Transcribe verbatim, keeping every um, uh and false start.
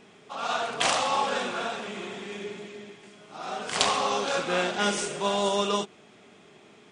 اسبال